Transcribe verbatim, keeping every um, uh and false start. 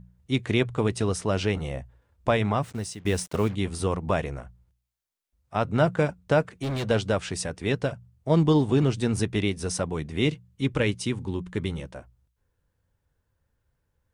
и крепкого телосложения, поймав на себе строгий взор барина. Однако, так и не дождавшись ответа, он был вынужден запереть за собой дверь и пройти вглубь кабинета.